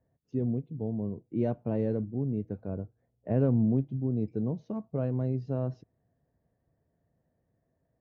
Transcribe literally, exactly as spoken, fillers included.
Sim, é muito bom, mano. E a praia era bonita, cara. Era muito bonita. Não só a praia, mas a